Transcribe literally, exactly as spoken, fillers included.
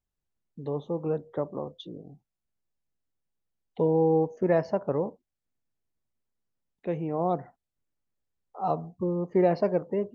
दो सौ गज का प्लॉट चाहिए। तो फिर ऐसा करो, कहीं और। अब फिर ऐसा करते हैं